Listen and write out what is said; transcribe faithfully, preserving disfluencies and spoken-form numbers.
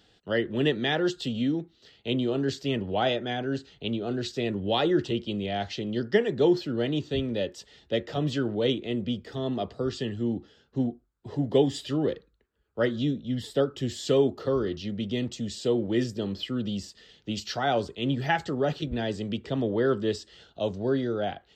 right? When it matters to you and you understand why it matters and you understand why you're taking the action, you're going to go through anything that's, that comes your way and become a person who, who, who goes through it, right? You, you start to sow courage. You begin to sow wisdom through these, these trials, and you have to recognize and become aware of this, of where you're at.